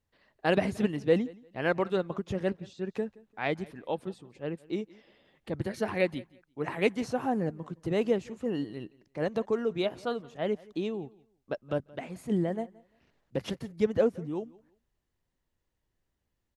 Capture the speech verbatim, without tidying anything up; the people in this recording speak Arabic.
انا بحس بالنسبه لي يعني انا برضو لما كنت شغال في الشركه عادي في الاوفيس ومش عارف ايه، كانت بتحصل الحاجات دي. والحاجات دي صراحه أنا لما كنت باجي اشوف ال- ال- الكلام ده كله بيحصل ومش عارف ايه و... ب... ب... بحس ان انا بتشتت جامد قوي في اليوم.